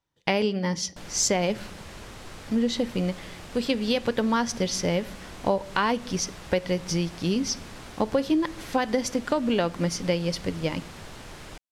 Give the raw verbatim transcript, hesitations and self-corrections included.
Έλληνας σεφ, νομίζω σεφ είναι, που είχε βγει από το MasterChef, ο Άκης Πετρετζίκης, όπου έχει ένα φανταστικό blog με συνταγές, παιδιά.